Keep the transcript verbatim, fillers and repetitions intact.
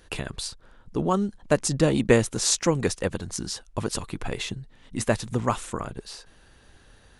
camps. The one that today bears the strongest evidences of its occupation is that of the Rough Riders.